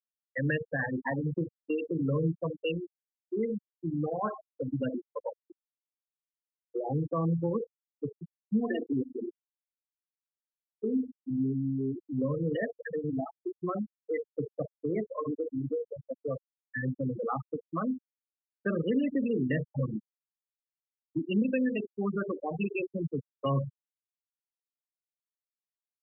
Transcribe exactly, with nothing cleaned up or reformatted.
M S and having to stay to learn something is not everybody's cup of tea. Long-term goals, it's two regularly. If you learn less and in the last six months, it picks up pace or you get leaders and set your hands in the last six months, there are relatively less money. The independent exposure to complications is strong.